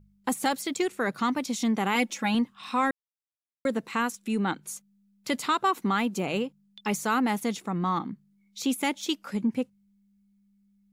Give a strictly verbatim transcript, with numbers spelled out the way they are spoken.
a substitute for a competition that I had trained hard for the past few months. To top off my day, I saw a message from Mom. She said she couldn't pick